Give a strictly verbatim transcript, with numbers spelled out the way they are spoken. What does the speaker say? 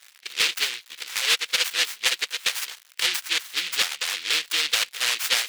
LinkedIn, you can hire professionals like a professional. Post your free job on linkedin dot com slash